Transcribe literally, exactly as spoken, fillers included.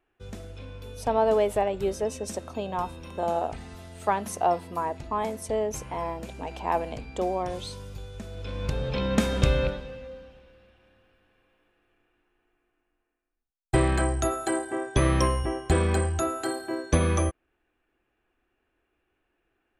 Some other ways that I use this is to clean off the fronts of my appliances and my cabinet doors.